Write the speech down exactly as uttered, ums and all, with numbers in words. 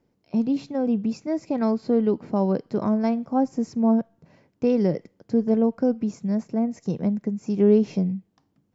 additionally business can also look forward to online courses more tailored to the local business landscape and consideration